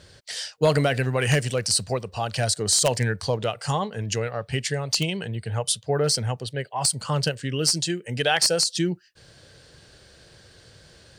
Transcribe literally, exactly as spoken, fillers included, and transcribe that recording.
Welcome back, everybody. Hey, if you'd like to support the podcast, go to salty nerd club dot com and join our Patreon team, and you can help support us and help us make awesome content for you to listen to and get access to